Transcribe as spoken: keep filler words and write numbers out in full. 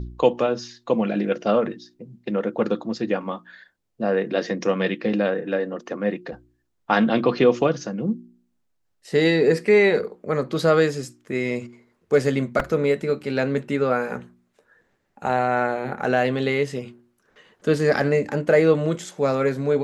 copas como la Libertadores, que no recuerdo cómo se llama, la de la Centroamérica y la de, la de Norteamérica. Han, han cogido fuerza, ¿no? Sí, es que, bueno, tú sabes, este, pues el impacto mediático que le han metido a, a, a la M L S. Entonces han, han traído muchos jugadores muy